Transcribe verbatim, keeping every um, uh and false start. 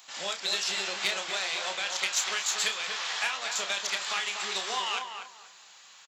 Point position, it'll get away. Ovechkin sprints to it. Alex Ovechkin fighting through the wall.